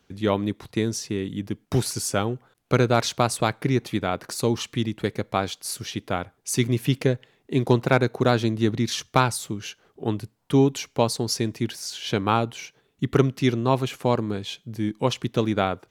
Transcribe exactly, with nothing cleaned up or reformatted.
de omnipotência e de possessão para dar espaço à criatividade que só o espírito é capaz de suscitar. Significa encontrar a coragem de abrir espaços onde todos possam sentir-se chamados e permitir novas formas de hospitalidade